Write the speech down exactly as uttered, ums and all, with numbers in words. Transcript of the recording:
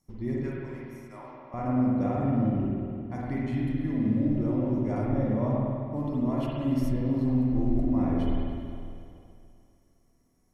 poder da conexão para mudar o mundo. Acredito que o mundo é um lugar melhor quando nós conhecemos um pouco mais.